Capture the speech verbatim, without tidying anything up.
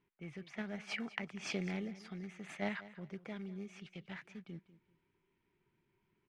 Des observations additionnelles sont nécessaires pour déterminer s'il fait partie d'une